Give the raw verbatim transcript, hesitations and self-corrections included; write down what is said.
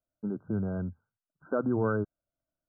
to tune in. February